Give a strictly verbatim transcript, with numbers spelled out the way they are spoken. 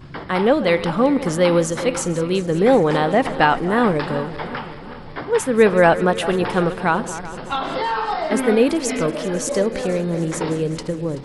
I know they're to home because they was a-fixin' to leave the mill when I left about an hour ago. Was the river out much when you come across? As the native spoke, he was still peering uneasily into the woods.